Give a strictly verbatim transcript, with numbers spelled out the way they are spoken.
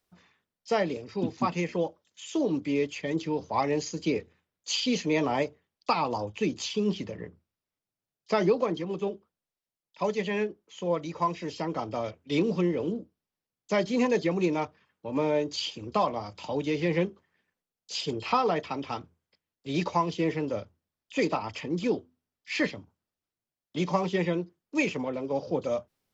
在脸书发帖说，送别全球华人世界七十年来大脑最清晰的人。在有关节目中，陶杰生说倪匡是香港的灵魂人物。在今天的节目里呢，我们请到了陶杰先生，请他来谈谈倪匡先生的最大成就是什么？倪匡先生为什么能够获得